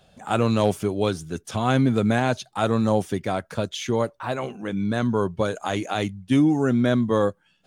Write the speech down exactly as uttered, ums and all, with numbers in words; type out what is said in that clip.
I don't know if it was the time of the match. I don't know if it got cut short. I don't remember, but I, I do remember